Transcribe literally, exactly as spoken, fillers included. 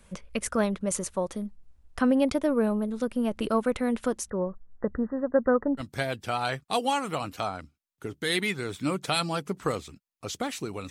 exclaimed Missus Fulton, coming into the room and looking at the overturned footstool, the pieces of the broken pad thai. I want it on time, because, baby, there's no time like the present, especially when it's